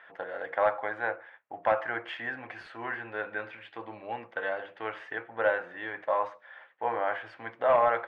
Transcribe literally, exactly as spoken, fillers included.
tá ligado? Aquela coisa, o patriotismo que surge dentro de todo mundo, tá ligado? De torcer pro Brasil e tal. Pô, eu acho isso muito da hora, cara.